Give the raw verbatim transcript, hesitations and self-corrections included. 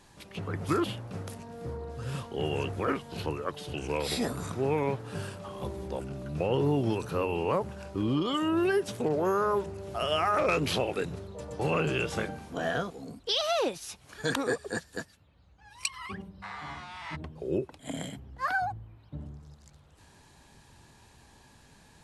like this. Like this, so the X is on the floor, and the mole comes up, leaps forward, and folded. What do you think? Well... Yes! Oh. Uh.